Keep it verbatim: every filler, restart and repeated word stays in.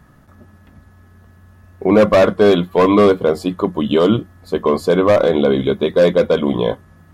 Una parte del fondo de Francisco Pujol se conserva en la Biblioteca de Cataluña.